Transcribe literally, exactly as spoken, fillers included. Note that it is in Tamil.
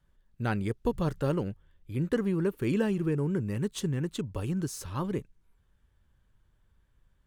நான் எப்ப பார்த்தாலும் இன்டர்வியூல ஃபெயில் ஆயிருவேனோன்னு நனைச்சு நனைச்சு பயந்து சாவறேன்.